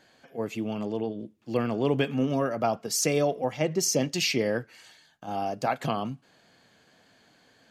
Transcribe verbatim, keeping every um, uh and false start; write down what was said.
or if you want to little learn a little bit more about the sale, or head to sent to share dot com.